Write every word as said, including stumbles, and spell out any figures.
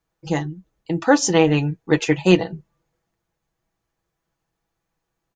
Again, impersonating Richard Haydn.